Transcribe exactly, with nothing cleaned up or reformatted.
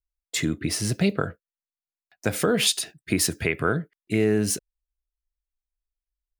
two pieces of paper. The first piece of paper is